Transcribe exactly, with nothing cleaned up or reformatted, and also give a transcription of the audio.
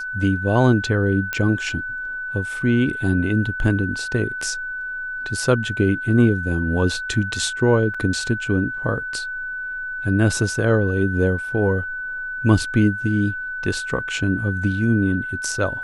the voluntary junction of free and independent states. To subjugate any of them was to destroy constituent parts, and necessarily, therefore, must be the destruction of the Union itself.